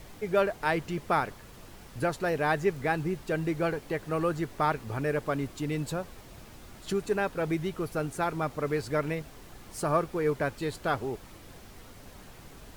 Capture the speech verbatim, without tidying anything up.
Chandigarh IT park, जसलाई Rajiv Gandhi Chandigarh technology park भनेर पनि चिनिन्छ, सूचना प्रविधिको संसारमा प्रवेश गर्ने सहरको एउटा चेष्टा हो।